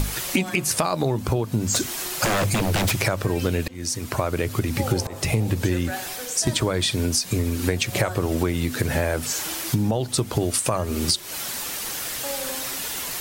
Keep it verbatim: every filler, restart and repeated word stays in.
It, it's far more important uh, in venture capital than it is in private equity, because there tend to be situations in venture capital where you can have multiple funds